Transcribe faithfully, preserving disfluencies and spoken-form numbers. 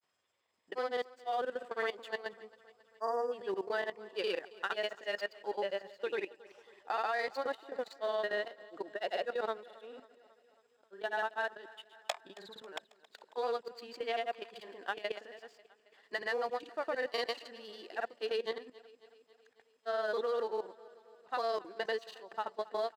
Don't just follow the French one, only the one here, I S S O S three. Alright, so let's just uh, go back to your home screen. You just want to scroll up to see the application in I S S. Then I want you to further enter the application. A little pop-up message will pop up.